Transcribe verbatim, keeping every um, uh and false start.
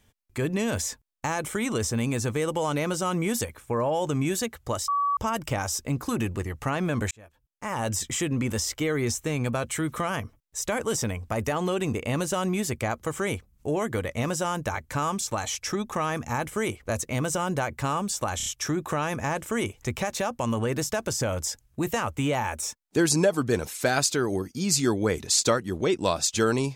Good news. Ad-free listening is available on Amazon Music for all the music plus podcasts included with your Prime membership. Ads shouldn't be the scariest thing about true crime. Start listening by downloading the Amazon Music app for free or go to amazon.com slash true crime ad free. That's amazon.com slash true crime ad free to catch up on the latest episodes without the ads. There's never been a faster or easier way to start your weight loss journey